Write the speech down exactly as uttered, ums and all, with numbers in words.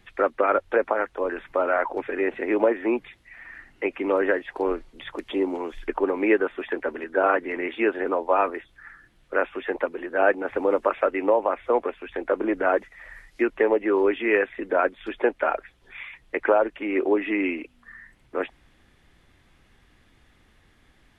preparatórias para a Conferência Rio mais vinte, em que nós já discutimos economia da sustentabilidade, energias renováveis para a sustentabilidade. Na semana passada, inovação para a sustentabilidade. E o tema de hoje é cidades sustentáveis. É claro que hoje nós